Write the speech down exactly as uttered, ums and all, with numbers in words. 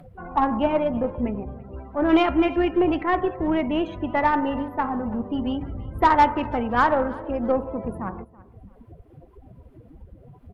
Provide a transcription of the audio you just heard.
और गहरे दुख में हैं। उन्होंने अपने ट्वीट में लिखा कि पूरे देश की तरह मेरी सहानुभूति भी सारा के परिवार और उसके दोस्तों के साथ है।